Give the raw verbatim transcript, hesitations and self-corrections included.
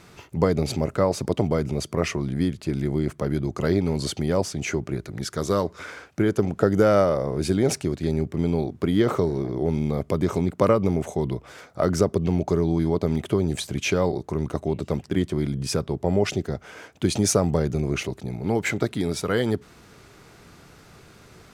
Байден сморкался. Потом Байдена спрашивали, верите ли вы в победу Украины. Он засмеялся, ничего при этом не сказал. При этом, когда Зеленский, вот я не упомянул, приехал, он подъехал не к парадному входу, а к западному крылу. Его там никто не встречал, кроме какого-то там третьего или десятого помощника. То есть не сам Байден вышел к нему. Ну, в общем, такие настроения.